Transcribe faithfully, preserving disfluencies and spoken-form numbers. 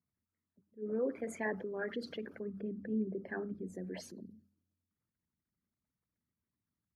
The road has had the largest checkpoint campaign the county has ever seen.